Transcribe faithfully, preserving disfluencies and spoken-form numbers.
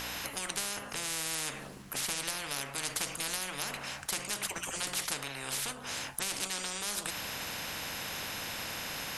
Orada e, şeyler var, böyle tekneler var. Tekne turlarına çıkabiliyorsun ve inanılmaz